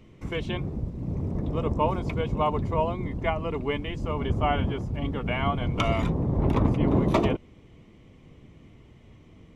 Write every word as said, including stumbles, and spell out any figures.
Fishing, a little bonus fish while we're trolling. It got a little windy, so we decided to just anchor down and uh, see what we can get.